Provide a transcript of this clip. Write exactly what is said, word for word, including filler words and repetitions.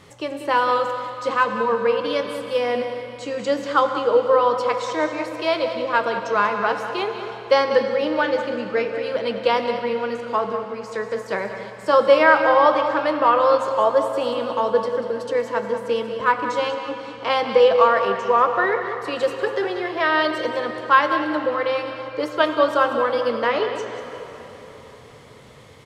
skin cells, to have more radiant skin, to just help the overall texture of your skin. If you have like dry, rough skin, then the green one is going to be great for you. And again, the green one is called the Resurfacer. So they are all, they come in bottles, all the same. All the different boosters have the same packaging, and they are a dropper. So you just put them in your hands and then apply them in the morning. This one goes on morning and night.